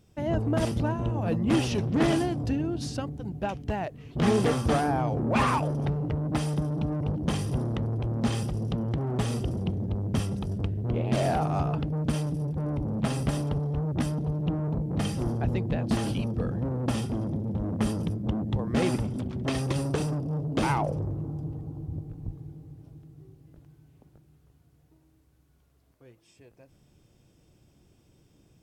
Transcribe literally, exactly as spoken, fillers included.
I have my plow, and you should really do something about that unibrow. Wow! Yeah. I think that's Keeper. Or maybe. Wow. Wait, shit, that's...